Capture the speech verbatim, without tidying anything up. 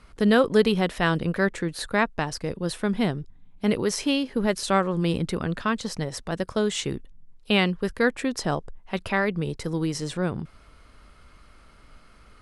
The note Liddy had found in Gertrude's scrap basket was from him, and it was he who had startled me into unconsciousness by the clothes chute, and, with Gertrude's help, had carried me to Louise's room.